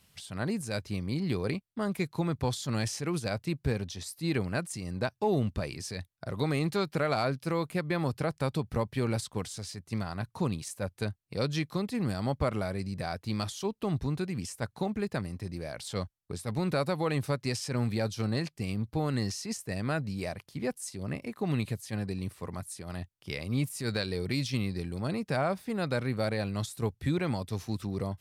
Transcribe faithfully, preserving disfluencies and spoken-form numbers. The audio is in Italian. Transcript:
personalizzati e migliori, ma anche come possono essere usati per gestire un'azienda o un paese. Argomento, tra l'altro, che abbiamo trattato proprio la scorsa settimana con Istat. E oggi continuiamo a parlare di dati, ma sotto un punto di vista completamente diverso. Questa puntata vuole infatti essere un viaggio nel tempo nel sistema di archiviazione e comunicazione dell'informazione, che ha inizio dalle origini dell'umanità fino ad arrivare al nostro più remoto futuro.